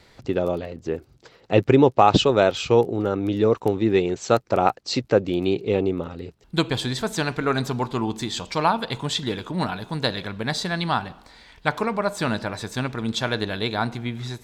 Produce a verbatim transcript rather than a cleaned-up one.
dalla legge. È il primo passo verso una miglior convivenza tra cittadini e animali. Doppia soddisfazione per Lorenzo Bortoluzzi, socio L A V e consigliere comunale con delega al benessere animale. La collaborazione tra la sezione provinciale della Lega Antivivisezione